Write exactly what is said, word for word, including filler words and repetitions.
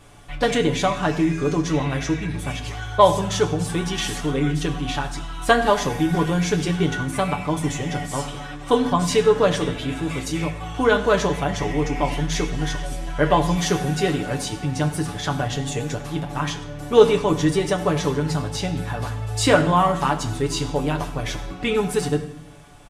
但这点伤害对于格斗之王来说并不算什么。暴风赤红随即使出雷云震必杀技，三条手臂末端瞬间变成三把高速旋转的刀片，疯狂切割怪兽的皮肤和肌肉。突然，怪兽反手握住暴风赤红的手臂，而暴风赤红接力而起，并将自己的上半身旋转一百八十度，落地后直接将怪兽扔向了千米开外。切尔诺阿尔法紧随其后压倒怪兽，并用自己的